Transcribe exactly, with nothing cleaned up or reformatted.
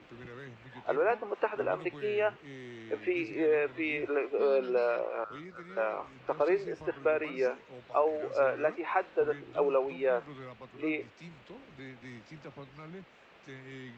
الولايات المتحدة الأمريكية في في التقارير الاستخبارية أو التي حددت الأولويات